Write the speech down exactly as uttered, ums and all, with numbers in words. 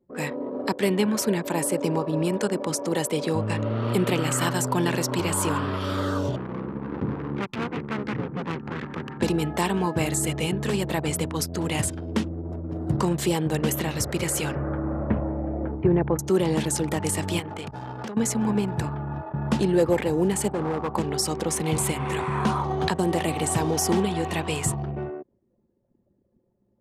Aprendemos una frase de movimiento de posturas de yoga entrelazadas con la respiración. Experimentar moverse dentro y a través de posturas, confiando en nuestra respiración. Si una postura le resulta desafiante, tómese un momento y luego reúnase de nuevo con nosotros en el centro, a donde regresamos una y otra vez